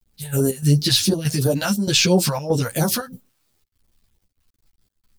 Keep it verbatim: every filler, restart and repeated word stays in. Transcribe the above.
You know, they, they just feel like they've got nothing to show for all their effort.